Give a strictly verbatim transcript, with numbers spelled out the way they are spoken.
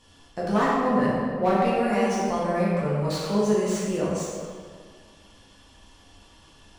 A black woman, wiping her hands upon her apron, was close at his heels.